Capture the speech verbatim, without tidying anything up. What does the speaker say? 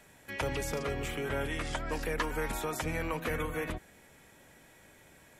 Também sabemos virar isto. Não quero ver-te sozinha, não quero ver.